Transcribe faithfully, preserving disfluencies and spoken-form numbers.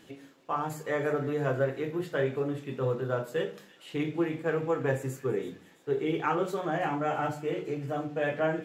পাঁচ এগারো দুই হাজার একুশ তারিখে অনুষ্ঠিত হতে যাচ্ছে সেই পরীক্ষার উপর বেসিস করেই। তো এই আলোচনায় আমরা আজকে এক্সাম প্যাটার্ন